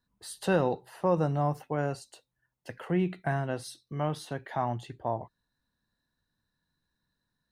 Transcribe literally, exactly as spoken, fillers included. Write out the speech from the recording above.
Still further northwest, the creek enters Mercer County Park.